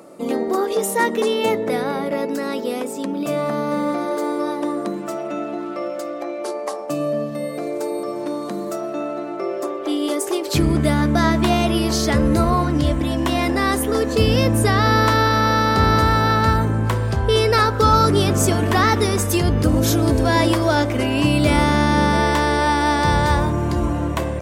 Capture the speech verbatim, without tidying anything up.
Любовью согрета родная земля. Если в чудо поверишь, оно непременно случится и наполнит все радостью душу твою окрылья.